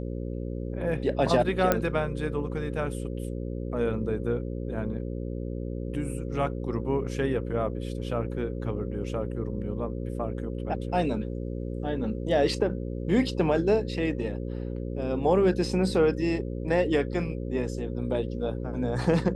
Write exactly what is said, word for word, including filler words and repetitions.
Eh, Bir acayip Madrigal geldi. de bence Dolu Kadehi Ters Tut ayarındaydı. Yani düz rock grubu şey yapıyor abi, işte şarkı coverlıyor, şarkı yorumluyor lan, bir farkı yoktu bence. Aynen. Aynen. Ya işte büyük ihtimalle şey diye. E, Mor ve Ötesi'nin söylediğine yakın diye sevdim belki de. Hani